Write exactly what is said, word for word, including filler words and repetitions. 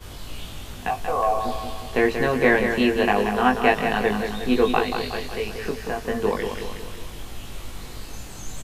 After all, there's no guarantee that I will not get another mosquito bite if I stay cooped up indoors.